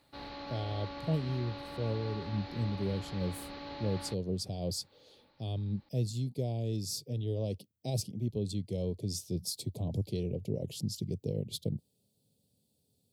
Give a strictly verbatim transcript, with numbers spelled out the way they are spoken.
uh, point you forward in, in the direction of Lord Silver's house. Um, as you guys, and you're like asking people as you go, because it's too complicated of directions to get there. Just